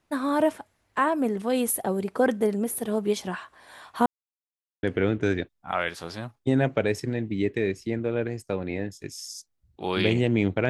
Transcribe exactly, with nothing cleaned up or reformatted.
انا هعرف اعمل فويس او ريكورد للمستر هو بيشرح. Le pregunto yo, A ver, socio. ¿quién aparece en el billete de cien dólares estadounidenses? Uy. Benjamin Franklin.